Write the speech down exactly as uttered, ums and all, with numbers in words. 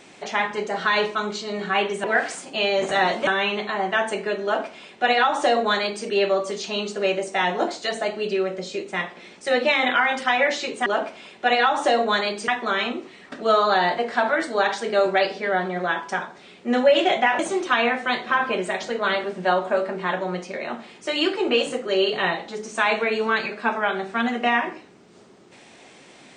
Attracted to high function, high design works is uh, design. Uh, that's a good look, but I also wanted to be able to change the way this bag looks, just like we do with the chute sack. So again, our entire chute sack look, but I also wanted to back line will uh, the covers will actually go right here on your laptop. And the way that, that this entire front pocket is actually lined with Velcro compatible material. So you can basically uh, just decide where you want your cover on the front of the bag.